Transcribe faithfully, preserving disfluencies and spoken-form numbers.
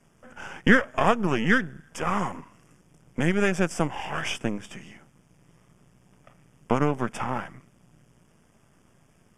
You're ugly. You're dumb. Maybe they said some harsh things to you. But over time,